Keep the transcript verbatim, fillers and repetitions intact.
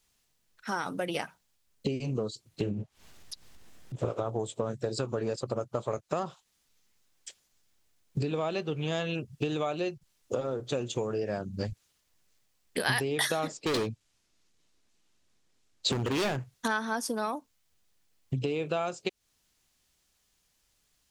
हाँ बढ़िया। तीन दोस्त तीन। बता पूछता हूँ तेरे से बढ़िया सा तड़कता फड़कता। दिलवाले दुनिया दिलवाले अ, चल छोड़ ही रहे हैं हमने। तो, आ, देवदास के, सुन रही है? हाँ हाँ सुनाओ। देवदास के